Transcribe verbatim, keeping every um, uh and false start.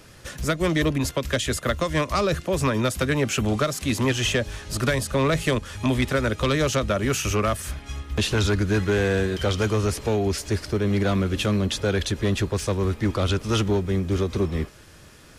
Zagłębie Lubin spotka się z Krakowią, a Lech Poznań na stadionie przy Bułgarskiej zmierzy się z gdańską Lechią, mówi trener kolejorza Dariusz Żuraw. Myślę, że gdyby każdego zespołu z tych, którymi gramy, wyciągnąć czterech czy pięciu podstawowych piłkarzy, to też byłoby im dużo trudniej.